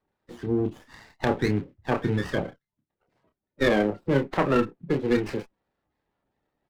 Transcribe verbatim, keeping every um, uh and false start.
towards helping helping the seller. Yeah, a couple of bits of interest.